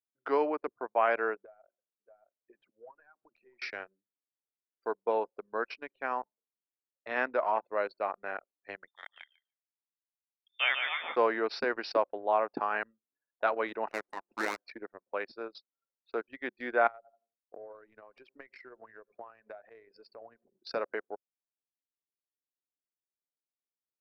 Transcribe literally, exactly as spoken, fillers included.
go with a provider that that it's one application for both the merchant account and the authorized dot net payment. So you'll save yourself a lot of time. That way you don't have to be on two different places. So if you could do that, or you know, just make sure when you're applying that, hey, is this the only set of paperwork